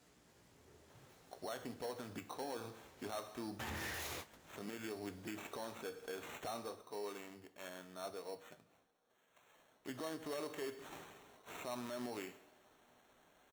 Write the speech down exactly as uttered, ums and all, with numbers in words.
quite important because you have to be familiar with this concept as standard calling and other options. We're going to allocate some memory